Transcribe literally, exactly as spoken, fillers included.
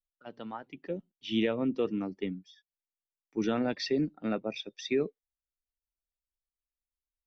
La temàtica girava entorn el temps, posant l'accent en la percepció